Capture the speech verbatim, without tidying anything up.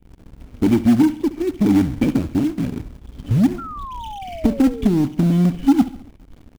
But if you wish to fetch her, you'd better fly. Hmm? But that's towards the man's house.